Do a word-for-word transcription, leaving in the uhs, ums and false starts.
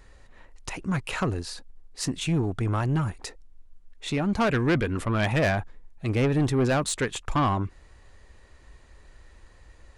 Take my colours, since you will be my knight." She untied a ribbon from her hair and gave it into his outstretched palm.